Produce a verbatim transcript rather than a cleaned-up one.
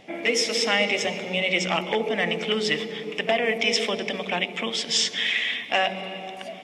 These societies and communities are open and inclusive, the better it is for the democratic process. Uh,